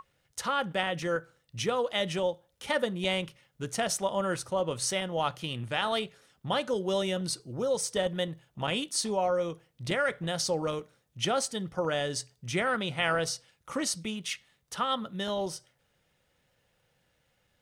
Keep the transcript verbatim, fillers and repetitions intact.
Todd Badger, Joe Edgel, Kevin Yank, the Tesla Owners Club of San Joaquin Valley, Michael Williams, Will Stedman, Mait Suaru, Derek Nesselrote, Justin Perez, Jeremy Harris, Chris Beach, Tom Mills,